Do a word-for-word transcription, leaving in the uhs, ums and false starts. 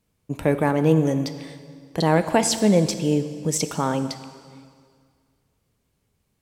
programme in England, but our request for an interview was declined.